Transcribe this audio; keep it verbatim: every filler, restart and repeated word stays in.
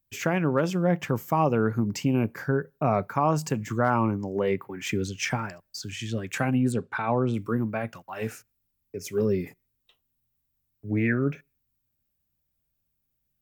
is trying to resurrect her father, whom Tina cur- uh, caused to drown in the lake when she was a child. So she's like trying to use her powers to bring him back to life. It's really weird.